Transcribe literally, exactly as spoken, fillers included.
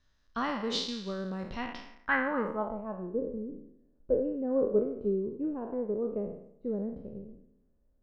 I wish you were my pet. I always love to have you with me, but you know it wouldn't do. You have your little guests to entertain.